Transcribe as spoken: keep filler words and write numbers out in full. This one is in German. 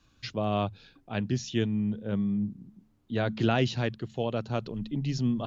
war, ein bisschen ähm, ja, Gleichheit gefordert hat. Und in diesem